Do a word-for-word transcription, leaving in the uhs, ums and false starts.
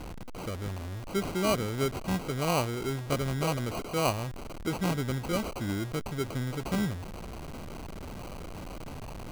seven. This letter that Consider is but an anonymous affair is not even addressed to you but to the King's attendant.